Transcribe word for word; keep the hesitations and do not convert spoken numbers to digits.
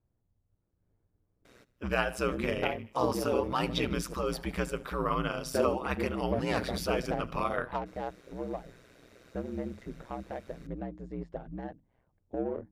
That's okay. Also, my gym is closed because of Corona, so I can only exercise in the park. Podcast or life. Send them in to contact at midnight disease dot net or